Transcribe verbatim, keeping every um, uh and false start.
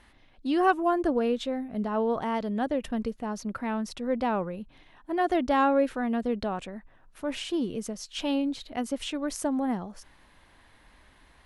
You have won the wager, and I will add another twenty thousand crowns to her dowry, another dowry for another daughter, for she is as changed as if she were someone else."